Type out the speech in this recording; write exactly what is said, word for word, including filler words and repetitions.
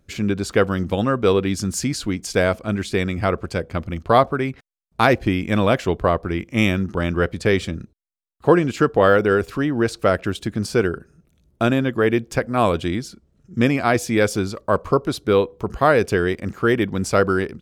to discovering vulnerabilities in C-suite staff understanding how to protect company property, I P, intellectual property, and brand reputation. According to Tripwire, there are three risk factors to consider. Unintegrated technologies. Many I C Ss are purpose-built, proprietary, and created when cyber